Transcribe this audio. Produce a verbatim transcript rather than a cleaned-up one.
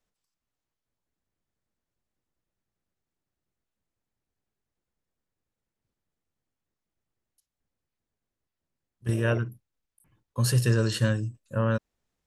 Obrigado. Com certeza, Alexandre.